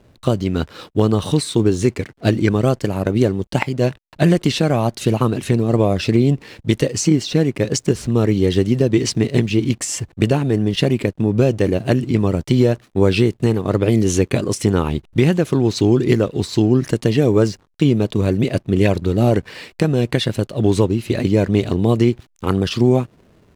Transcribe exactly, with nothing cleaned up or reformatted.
قادمة، ونخص بالذكر الإمارات العربية المتحدة التي شرعت في العام ألفين وأربعة وعشرين بتأسيس شركة استثمارية جديدة باسم إم جي إكس بدعم من شركة مبادلة الإماراتية وجي اثنين وأربعين للذكاء الاصطناعي، بهدف الوصول إلى أصول تتجاوز قيمتها المئة مليار دولار. كما كشفت أبو ظبي في أيار ماي الماضي عن مشروع